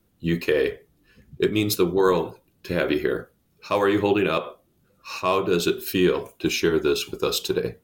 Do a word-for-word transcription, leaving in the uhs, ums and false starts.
U K. It means the world to have you here. How are you holding up? How does it feel to share this with us today?